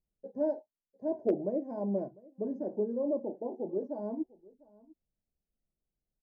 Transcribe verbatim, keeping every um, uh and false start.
ถ้าถ้าผมไม่ทำอ่ะบริษัทควรจะต้องมาปกป้องผมด้วยซ้ำ